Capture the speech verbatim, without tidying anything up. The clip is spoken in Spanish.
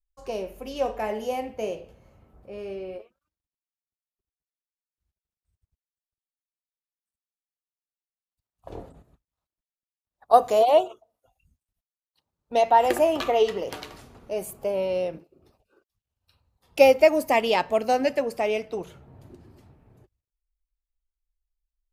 que frío, caliente. eh, ok, me parece increíble. Este, ¿qué te gustaría? ¿Por dónde te gustaría el tour?